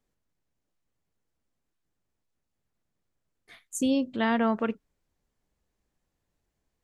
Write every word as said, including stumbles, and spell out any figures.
Sí, claro, porque